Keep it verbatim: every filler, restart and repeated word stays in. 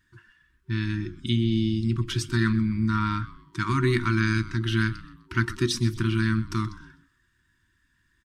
i nie poprzestają na teorii, ale także praktycznie wdrażają to